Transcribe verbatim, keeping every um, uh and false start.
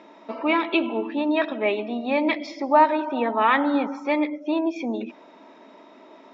Wagi i yukin Iqbayliyen s twaɣit yeḍran yid-sen tin i snit.